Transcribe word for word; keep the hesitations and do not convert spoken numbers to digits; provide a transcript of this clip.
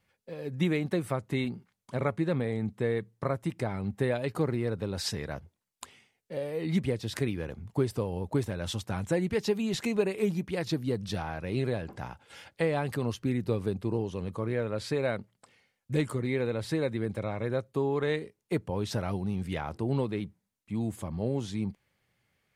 Eh, diventa infatti rapidamente praticante al Corriere della Sera. Eh, gli piace scrivere, questo, questa è la sostanza. Gli piace vi- scrivere e gli piace viaggiare, in realtà. È anche uno spirito avventuroso. Nel Corriere della Sera, del Corriere della Sera diventerà redattore e poi sarà un inviato, uno dei più famosi